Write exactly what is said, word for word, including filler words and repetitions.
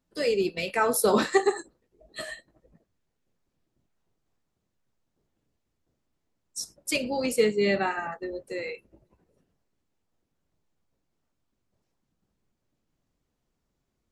队里没高手。进步一些些吧，对不对？